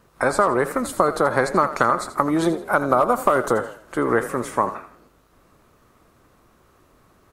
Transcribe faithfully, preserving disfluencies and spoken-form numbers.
As our reference photo has no clouds, I'm using another photo to reference from.